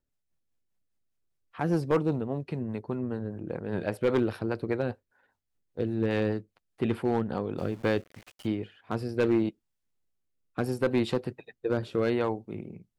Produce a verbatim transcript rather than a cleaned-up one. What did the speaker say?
حاسس برضو ان ممكن يكون من ال- من الاسباب اللي خلته كده التليفون او الايباد كتير. حاسس ده بي حاسس ده بيشتت الانتباه شوية